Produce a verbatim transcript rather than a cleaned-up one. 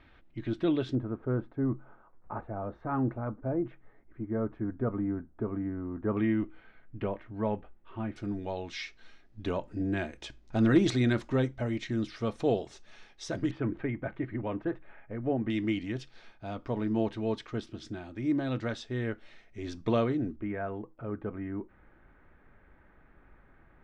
You can still listen to the first two at our SoundCloud page if you go to w w w dot rob dash walsh dot net. And there are easily enough Great Perry tunes for a fourth. Send me some feedback if you want it. It won't be immediate, uh, probably more towards Christmas now. The email address here is blowin, B L O W